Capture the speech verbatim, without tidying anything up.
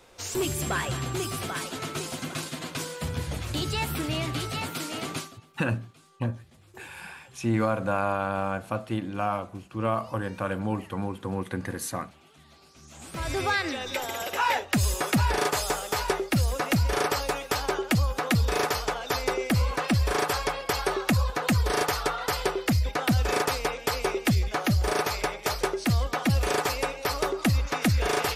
Mixed by, mixed by D J Sunil, D J Sunil. Sì, guarda, infatti la cultura orientale è molto molto molto interessante.